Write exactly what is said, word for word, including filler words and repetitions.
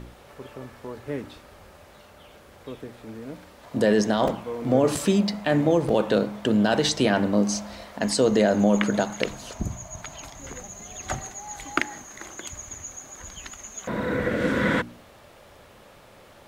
for hedge protection, you know. There is now more feed and more water to nourish the animals, and so they are more productive.